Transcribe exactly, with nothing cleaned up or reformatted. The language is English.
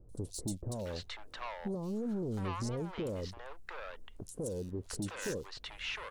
was too tall. Was too tall. Long and lean was no good. No good. The third was too short. Was too short.